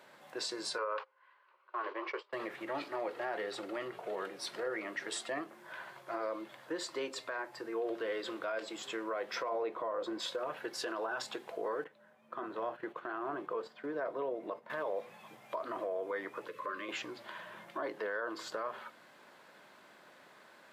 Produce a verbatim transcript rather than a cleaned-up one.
This is uh, kind of interesting. If you don't know what that is, a wind cord, it's very interesting. Um, this dates back to the old days when guys used to ride trolley cars and stuff. It's an elastic cord, comes off your crown and goes through that little lapel buttonhole where you put the carnations, right there and stuff.